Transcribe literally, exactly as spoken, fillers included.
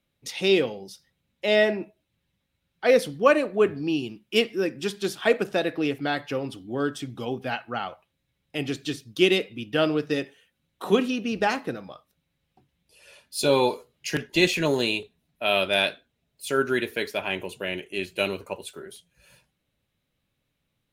entails, and I guess what it would mean, it like just, just hypothetically, if Mac Jones were to go that route and just, just get it, be done with it, could he be back in a month? So traditionally, uh, that surgery to fix the high ankle sprain is done with a couple screws.